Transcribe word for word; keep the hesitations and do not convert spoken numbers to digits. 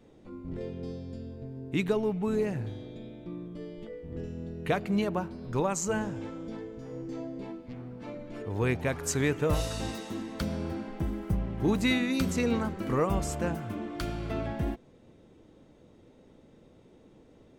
И голубые, как небо, глаза. Вы как цветок, удивительно просто.